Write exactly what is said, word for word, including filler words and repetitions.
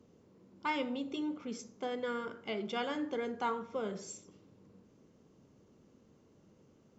I am meeting Christena at Jalan Terentang first